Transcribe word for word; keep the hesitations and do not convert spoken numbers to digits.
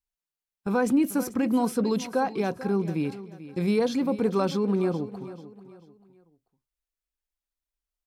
Возница спрыгнул с облучка и открыл дверь. Вежливо предложил мне руку.